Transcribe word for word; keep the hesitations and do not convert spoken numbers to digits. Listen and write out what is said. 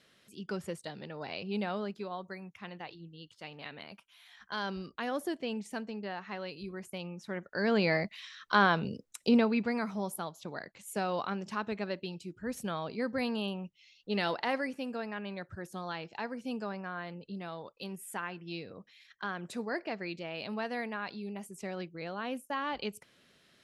ecosystem in a way, you know, like you all bring kind of that unique dynamic. Um, I also think something to highlight, you were saying sort of earlier, um, you know, we bring our whole selves to work. So on the topic of it being too personal, you're bringing, you know, everything going on in your personal life, everything going on, you know, inside you um, to work every day. And whether or not you necessarily realize that, it's